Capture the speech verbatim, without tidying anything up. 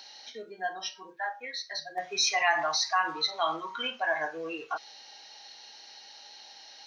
Els ordinadors portàtils es beneficiaran dels canvis en el nucli per a reduir el